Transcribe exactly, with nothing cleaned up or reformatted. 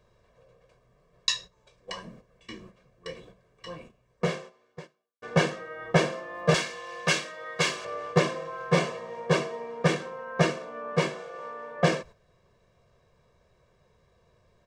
One, two, ready, play.